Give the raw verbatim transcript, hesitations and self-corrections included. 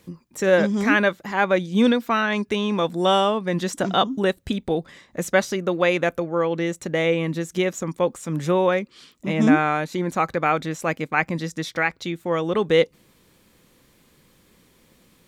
to mm-hmm. kind of have a unifying theme of love and just to mm-hmm. uplift people, especially the way that the world is today, and just give some folks some joy. Mm-hmm. And uh, she even talked about just like, if I can just distract you for a little bit,